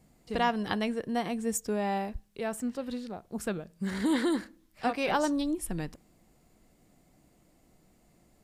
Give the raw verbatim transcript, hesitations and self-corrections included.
Správně, a neex- neexistuje... Já jsem to vyřešila u sebe. Ok, ale mění se mi to.